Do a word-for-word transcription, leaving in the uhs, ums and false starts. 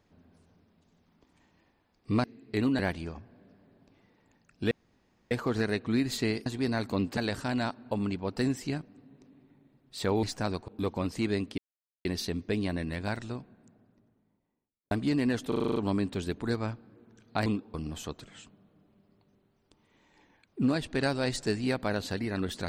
Más en un horario. Lejos de recluirse, más bien al contrario, lejana omnipotencia, según el Estado lo conciben quienes se empeñan en negarlo, también en estos momentos de prueba hay con nosotros. No ha esperado a este día para salir a nuestra